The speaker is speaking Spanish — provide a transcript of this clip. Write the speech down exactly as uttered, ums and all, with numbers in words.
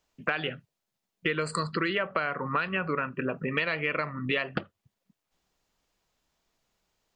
Italia, que los construía para Rumania durante la Primera Guerra Mundial.